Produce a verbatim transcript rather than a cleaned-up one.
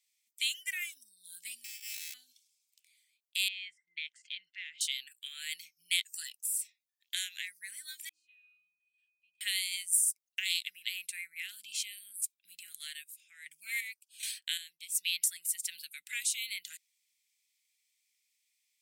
thing that I'm loving now is Next in Fashion on Netflix. Um, I really love this show because I, I mean, I enjoy reality shows. We do a lot of hard work, um, dismantling systems of oppression and talking